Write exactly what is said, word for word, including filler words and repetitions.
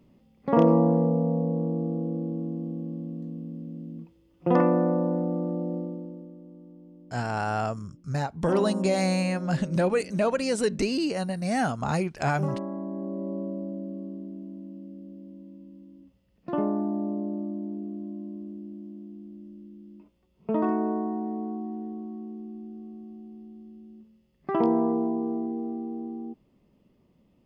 Um, Matt Burlingame. Nobody, nobody is a D and an M. I, I'm.